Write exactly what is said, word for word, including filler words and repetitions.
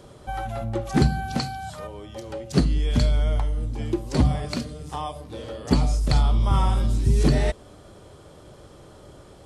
So you hear the voice of the Rasta man.